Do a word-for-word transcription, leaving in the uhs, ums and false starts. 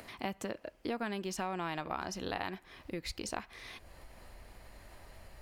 Että jokainen kisa on aina vaan silleen yksi kisa.